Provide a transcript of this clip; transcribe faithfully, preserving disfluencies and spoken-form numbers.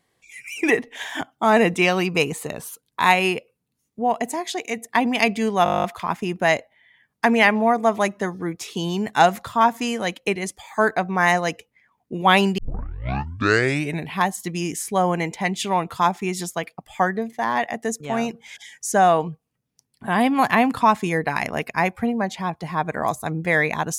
on a daily basis. I, well, it's actually, it's, I mean, I do love coffee, but I mean, I more love like the routine of coffee. Like it is part of my like winding day, and it has to be slow and intentional, and coffee is just like a part of that at this yeah. point. So I'm, I'm coffee or die. Like I pretty much have to have it or else I'm very out of